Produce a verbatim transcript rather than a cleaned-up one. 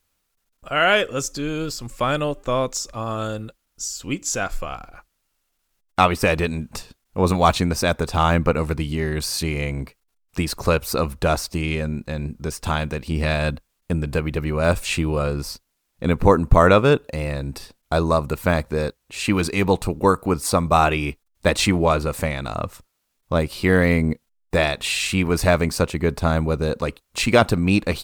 All right, let's do some final thoughts on Sweet Sapphire. Obviously, I didn't, I wasn't watching this at the time, but over the years, seeing these clips of Dusty and, and this time that he had in the W W F, she was an important part of it, and I love the fact that she was able to work with somebody that she was a fan of. Like, hearing that she was having such a good time with it, like, she got to meet a